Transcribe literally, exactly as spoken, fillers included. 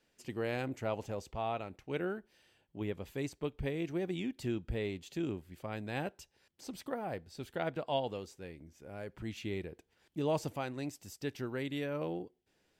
Instagram, Travel Tales Pod on Twitter. We have a Facebook page. We have a YouTube page, too. If you find that, subscribe. Subscribe to all those things. I appreciate it. You'll also find links to Stitcher Radio,